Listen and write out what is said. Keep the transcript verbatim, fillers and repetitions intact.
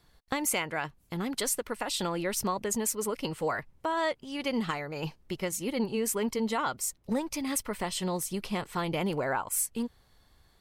I'm Sandra, and I'm just the professional your small business was looking for. But you didn't hire me because you didn't use LinkedIn Jobs. LinkedIn has professionals you can't find anywhere else. In-